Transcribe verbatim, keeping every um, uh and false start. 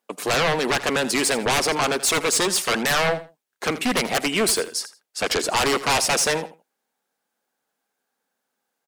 FLAIR only recommends using WASM on its services for narrow, computing-heavy uses, such as audio processing